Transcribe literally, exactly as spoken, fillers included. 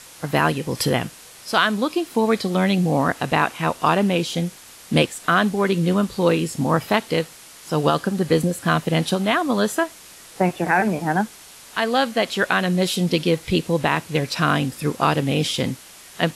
are valuable to them. So I'm looking forward to learning more about how automation makes onboarding new employees more effective. So welcome to Business Confidential now, Melissa. Thanks for having me, Hannah. I love that you're on a mission to give people back their time through automation.